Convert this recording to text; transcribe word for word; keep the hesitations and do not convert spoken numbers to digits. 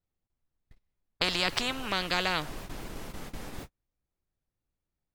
Eliakim Mangala.